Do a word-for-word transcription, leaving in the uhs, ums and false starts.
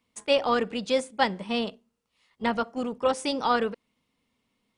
रास्ते और ब्रिजेस बंद हैं। नवकुरु क्रॉसिंग और